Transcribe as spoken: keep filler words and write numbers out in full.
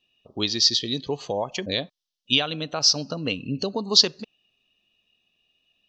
O exercício ele entrou forte, né? E a alimentação também. Então, quando você